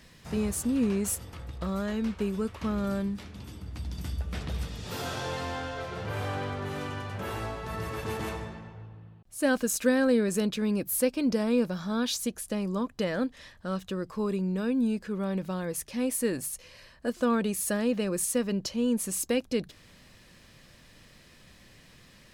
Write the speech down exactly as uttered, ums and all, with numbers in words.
B S News, I'm Biwa Kwan. South Australia is entering its second day of a harsh six-day lockdown after recording no new coronavirus cases. Authorities say there were seventeen suspected